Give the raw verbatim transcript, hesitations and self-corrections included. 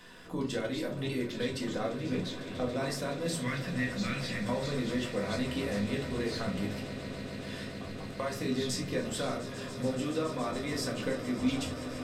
को जारी अपनी एक नई चेतावनी में अफगानिस्तान में स्वार्थ देखभाल सेवाओं में निवेश बढ़ाने की अहमियत को रेखांकित की। स्वास्थ्य एजेंसी के अनुसार मौजूदा मानवीय संकट के बीच